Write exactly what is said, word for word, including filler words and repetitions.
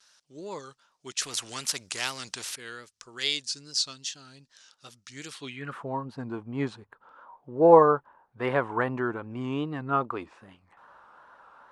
War, which was once a gallant affair of parades in the sunshine, of beautiful uniforms, and of music, war they have rendered a mean and ugly thing.